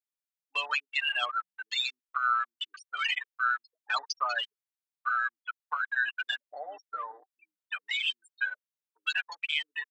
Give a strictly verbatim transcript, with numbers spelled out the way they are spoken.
flowing in and out of the main firm to associate firms, outside firms, to partners, and then also donations to political candidates,